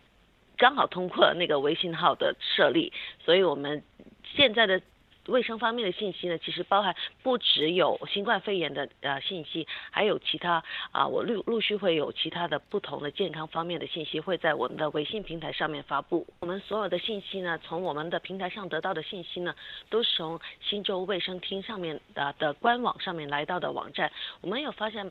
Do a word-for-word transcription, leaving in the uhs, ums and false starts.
刚好通过了那个微信号的设立，所以我们现在的卫生方面的信息呢，其实包含不只有新冠肺炎的呃信息，还有其他啊、呃，我陆陆续会有其他的不同的健康方面的信息会在我们的微信平台上面发布。我们所有的信息呢，从我们的平台上得到的信息呢，都是从新州卫生厅上面的的官网上面来到的网站。我们有发现